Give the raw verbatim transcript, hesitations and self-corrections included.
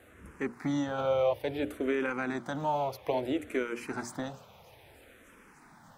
Et puis, euh, en fait, j'ai trouvé la vallée tellement splendide que je suis resté.